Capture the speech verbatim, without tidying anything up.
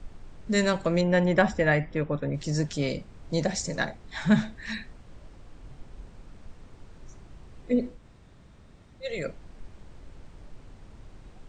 で、なんかみんなに出してないっていうことに気づき、に出してない。え、いるよ。